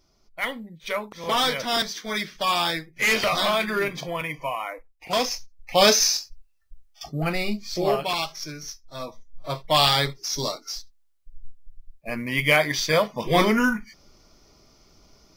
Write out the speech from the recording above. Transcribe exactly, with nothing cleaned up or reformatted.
I'm joking. Five times twenty-five is one hundred twenty-five. Plus, plus twenty-four slugs. Boxes of, of five slugs. And you got yourself a hundred.